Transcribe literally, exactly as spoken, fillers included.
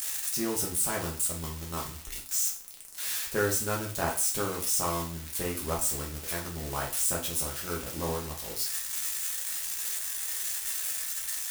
steals in silence among the mountain peaks. There is none of that stir of song and vague rustling of animal life such as are heard at lower levels.